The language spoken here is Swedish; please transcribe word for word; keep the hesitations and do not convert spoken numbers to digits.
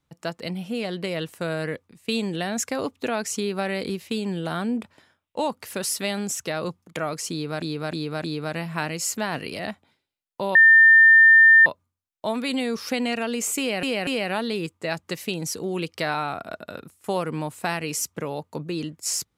att en hel del för finländska uppdragsgivare i Finland och för svenska uppdragsgivare här i Sverige. Och om vi nu generaliserar lite att det finns olika form- och färgspråk och bildspråk